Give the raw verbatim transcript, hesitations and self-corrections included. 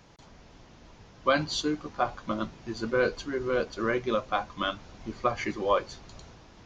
When Super Pac-Man is about to revert to regular Pac-Man, he flashes white.